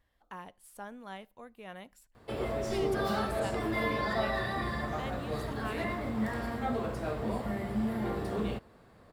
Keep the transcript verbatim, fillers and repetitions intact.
at Sun Life Organics. And use the high